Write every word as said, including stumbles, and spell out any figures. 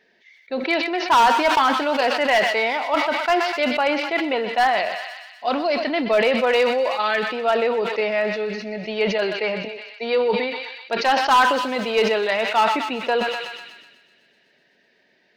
क्योंकि उसमें सात या पांच लोग ऐसे रहते हैं और सबका स्टेप बाय स्टेप मिलता है। और वो इतने बड़े बड़े वो आरती वाले होते हैं जो जिसमें दिए जलते हैं, दिए वो भी पचास साठ उसमें दिए जल रहे हैं, काफी पीतल